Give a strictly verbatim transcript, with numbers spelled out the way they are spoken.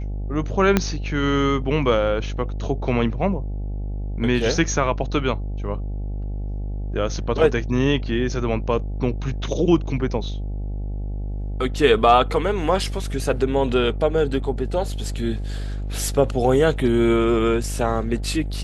Le problème, c'est que, bon, bah, je sais pas trop comment y prendre, mais Ok. je sais que ça rapporte bien, tu vois. Et, euh, C'est pas trop Ouais, technique et ça demande pas non plus trop de compétences. ok, bah quand même, moi je pense que ça demande pas mal de compétences parce que c'est pas pour rien que c'est un métier qui